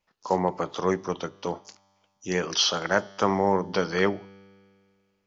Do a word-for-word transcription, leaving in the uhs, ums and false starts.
com a patró i protector, i el sagrat temor de Déu